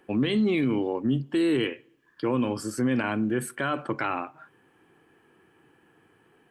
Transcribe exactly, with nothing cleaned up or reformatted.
メニューを見て、今日のおすすめなんですかとか、